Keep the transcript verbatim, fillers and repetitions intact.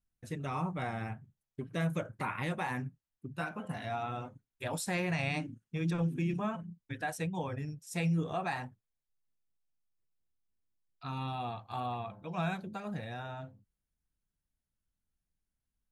trên đó, và chúng ta vận tải các bạn, chúng ta có thể ờ, kéo xe nè, như trong phim á, người ta sẽ ngồi lên xe ngựa các bạn. Ờ, ờ, đúng rồi á, chúng ta có thể ờ,